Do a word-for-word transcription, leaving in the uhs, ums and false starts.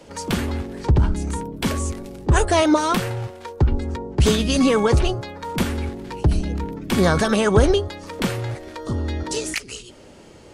Okay, Mom. Can you get in here with me? You know, come here with me?